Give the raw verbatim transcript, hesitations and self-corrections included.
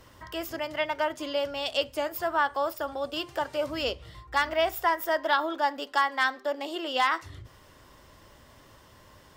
के सुरेंद्रनगर जिले में एक जनसभा को संबोधित करते हुए कांग्रेस सांसद राहुल गांधी का नाम तो नहीं लिया,